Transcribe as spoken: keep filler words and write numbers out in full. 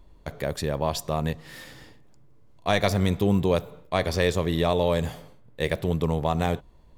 hyökkäyksiä vastaan, niin aikaisemmin tuntuu, että aika seisovin jaloin, eikä tuntunut vaan näyttää